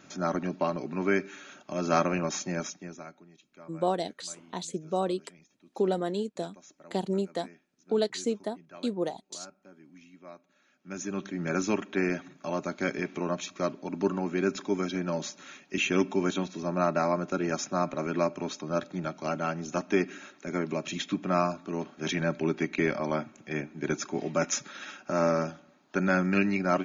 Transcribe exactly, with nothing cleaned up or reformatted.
Národního plánu obnovy, ale zároveň vlastně jasně zákonně říkáme... Bòrex, àcid bòric, colamanita, carnita, ulexita i burets. Mezi jednotlivými rezorty, ale také i pro například odbornou vědeckou veřejnost i širokou veřejnost, to znamená, dáváme tady jasná pravidla pro standardní nakládání s daty, tak aby byla přístupná pro veřejné politiky, ale i vědeckou obec. Ten milník národního